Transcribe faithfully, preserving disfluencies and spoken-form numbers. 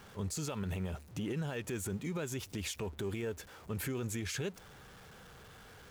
und Zusammenhänge. Die Inhalte sind übersichtlich strukturiert und führen Sie Schritt